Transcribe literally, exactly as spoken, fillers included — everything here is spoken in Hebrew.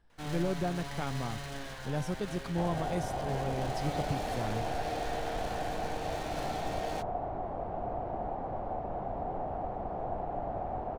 ולא דנה כמה, ולעשות את זה כמו המאסטרו צביקה פיצה.